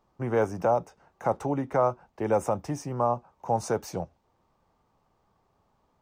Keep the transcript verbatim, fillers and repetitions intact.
Universidad Católica de la Santísima Concepción.